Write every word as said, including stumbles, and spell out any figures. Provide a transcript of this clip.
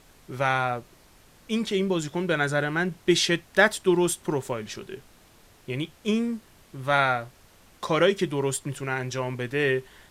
و این که این بازیکن به نظر من به شدت درست پروفایل شده، یعنی این و کارهایی که درست میتونه انجام بده